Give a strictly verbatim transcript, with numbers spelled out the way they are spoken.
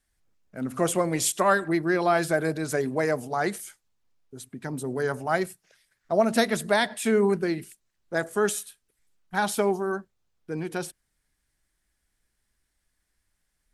And of course, when we start, we realize that it is a way of life. This becomes a way of life. I want to take us back to the that first Passover, the New Testament.